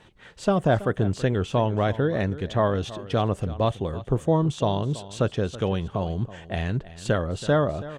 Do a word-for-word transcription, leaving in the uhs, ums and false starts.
South African singer-songwriter and guitarist Jonathan Butler performs songs such as Going Home and Sarah Sarah